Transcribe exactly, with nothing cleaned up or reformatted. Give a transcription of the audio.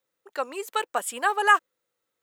कमीज पर पसीना वाला।